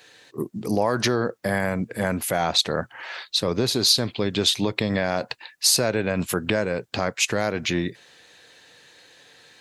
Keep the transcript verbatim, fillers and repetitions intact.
larger and and faster. So this is simply just looking at set it and forget it type strategy.